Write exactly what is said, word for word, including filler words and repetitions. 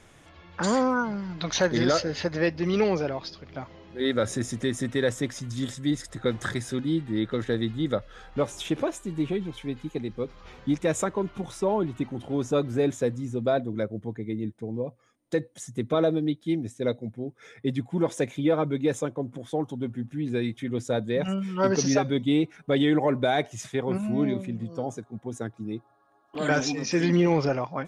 Ah, donc ça, devait, là... ça, ça devait être deux mille onze alors, ce truc-là. Oui, bah c'était c'était la sexy de Vilsby, c'était quand même très solide, et comme je l'avais dit, bah, alors je sais pas si c'était déjà une soviétique à l'époque, il était à cinquante pour cent, il était contre Osok, Zell, Sadi, Zobal, donc la compo qui a gagné le tournoi. Peut-être c'était pas la même équipe, mais c'était la compo. Et du coup, leur Sacrieur a bugué à cinquante pour cent le tour de Pupu, ils avaient tué l'Ossa adverse. Mmh, ouais, et comme il ça. a bugué, bah, il y a eu le rollback, il se fait refull, mmh. et au fil du temps, cette compo s'est inclinée. Ouais, bah, c'est deux mille onze alors, ouais.